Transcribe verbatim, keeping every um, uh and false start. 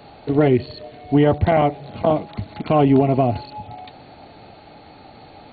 the race. We are proud to call, to call you one of us.